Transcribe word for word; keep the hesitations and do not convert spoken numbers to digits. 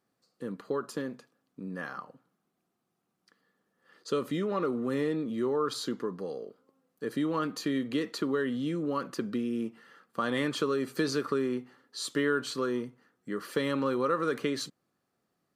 important now. So if you want to win your Super Bowl, if you want to get to where you want to be financially, physically, spiritually, your family, whatever the case,